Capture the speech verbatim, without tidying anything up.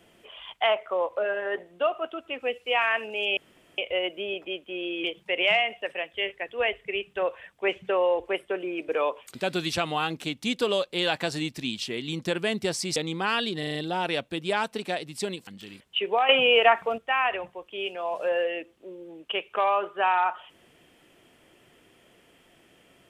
Ecco, eh, dopo tutti questi anni eh, di, di, di esperienza, Francesca, tu hai scritto questo, questo libro. Intanto diciamo anche il titolo e la casa editrice: Gli interventi assisti animali nell'area pediatrica, edizioni Angeli. Ci vuoi raccontare un pochino eh, che cosa...